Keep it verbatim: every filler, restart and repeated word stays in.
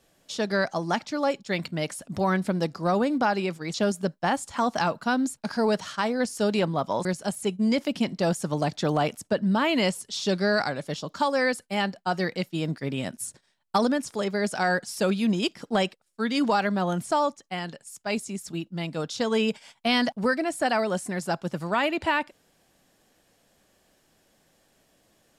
Sugar electrolyte drink mix born from the growing body of research shows the best health outcomes occur with higher sodium levels. There's a significant dose of electrolytes, but minus sugar, artificial colors, and other iffy ingredients. Element's flavors are so unique, like fruity watermelon salt and spicy sweet mango chili. And we're going to set our listeners up with a variety pack